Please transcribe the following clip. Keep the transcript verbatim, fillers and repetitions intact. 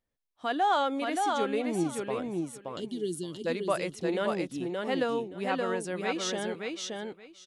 حالا میرسی جلوی میزبان. میزبان. داری با اطمینان میگی Hello, we have a reservation.